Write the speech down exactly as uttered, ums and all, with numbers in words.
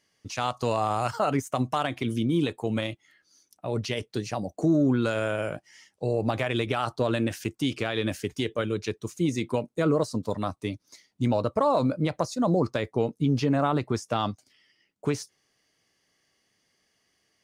cominciato a, a ristampare anche il vinile come oggetto, diciamo, cool, eh, o magari legato all'N F T, che hai l'N F T e poi l'oggetto fisico, e allora sono tornati di moda. Però mi appassiona molto, ecco, in generale questa, questa